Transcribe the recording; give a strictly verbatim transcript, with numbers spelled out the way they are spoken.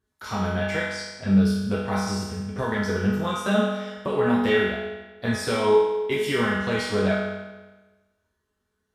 common metrics and those, the processes, the programs that would influence them, but we're not there yet. And so if you're in a place where that